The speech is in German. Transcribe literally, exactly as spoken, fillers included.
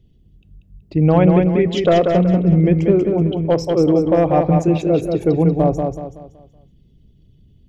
Die neuen Mitgliedstaaten in Mittel- und Osteuropa haben sich als die verwundbarsten